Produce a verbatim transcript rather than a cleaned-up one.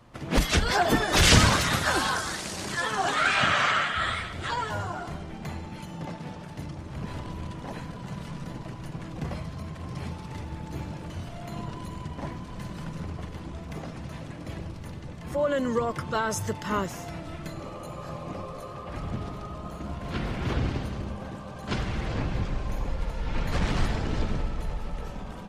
Fallen rock bars the path.